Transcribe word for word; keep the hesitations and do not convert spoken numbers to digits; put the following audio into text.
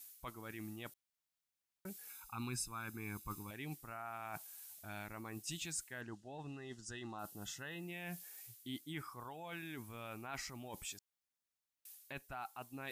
поговорим не про... А мы с вами поговорим про э, романтическое, любовные взаимоотношения и их роль в нашем обществе. Это одна